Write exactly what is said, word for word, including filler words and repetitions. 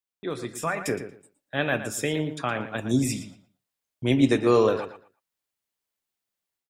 He was excited and at the same time uneasy. Maybe the girl had